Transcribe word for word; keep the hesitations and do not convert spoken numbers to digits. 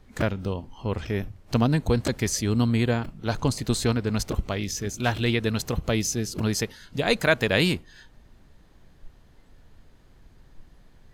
Ricardo, Jorge, tomando en cuenta que si uno mira las constituciones de nuestros países, las leyes de nuestros países, uno dice, ya hay cráter ahí.